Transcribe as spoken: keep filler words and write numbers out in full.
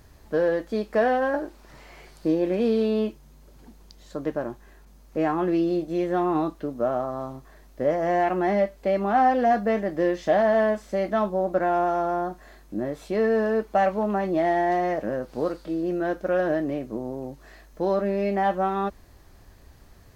Petit cœur, il lui... Sortez pas là. Et en lui disant tout bas, permettez-moi la belle de chasser dans vos bras. Monsieur, par vos manières, pour qui me prenez-vous? Pour une avance.